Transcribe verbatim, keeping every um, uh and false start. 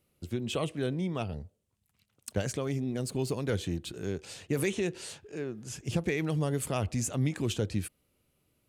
Das würden Schauspieler nie machen. Da ist, glaube ich, ein ganz großer Unterschied. Ja, welche, ich habe ja eben noch mal gefragt, dieses am Mikrostativ.